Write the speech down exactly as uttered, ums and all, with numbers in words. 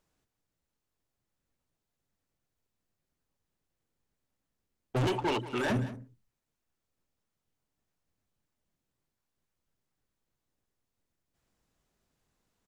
Onun konusu ne?